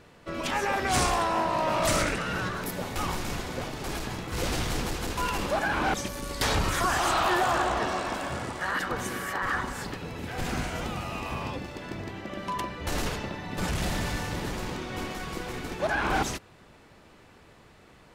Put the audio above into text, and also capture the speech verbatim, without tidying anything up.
That was fast.